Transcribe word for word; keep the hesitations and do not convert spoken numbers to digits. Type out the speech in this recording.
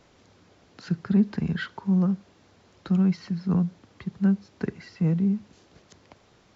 закрытая школа второй сезон пятнадцатая серия